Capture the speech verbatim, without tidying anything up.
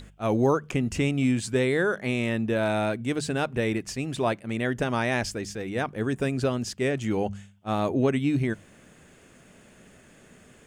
Uh, work continues there, and uh, give us an update. It seems like, I mean, every time I ask, they say, yep, everything's on schedule. Uh, what are you hearing?